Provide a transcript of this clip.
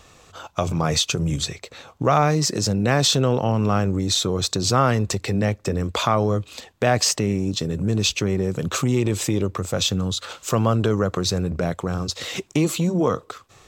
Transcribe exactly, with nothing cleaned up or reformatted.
of Maestro Music. Rise is a national online resource designed to connect and empower backstage and administrative and creative theater professionals from underrepresented backgrounds. If you work